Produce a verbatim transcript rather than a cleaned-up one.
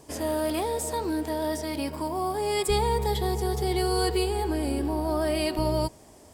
За лесом да за рекой где-то ждет любимый мой Бог.